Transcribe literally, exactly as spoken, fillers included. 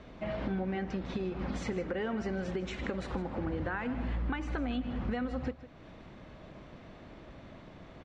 Um momento em que celebramos e nos identificamos como comunidade, mas também vemos o turismo